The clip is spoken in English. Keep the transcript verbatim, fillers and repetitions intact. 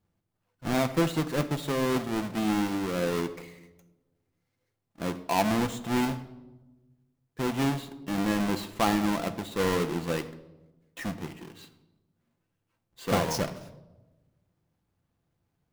Uh, first six episodes would be like like almost three pages, and then this final episode is like two pages. So. By itself.